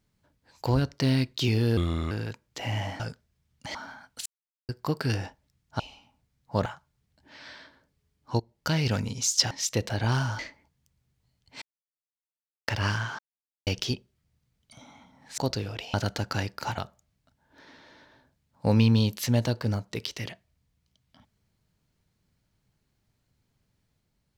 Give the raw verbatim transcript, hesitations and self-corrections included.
こうやってぎゅうーん。って、あうすっごく、あいほらほっかいろにしちゃしてたらから、えきすことより温かいから。お耳冷たくなってきてる。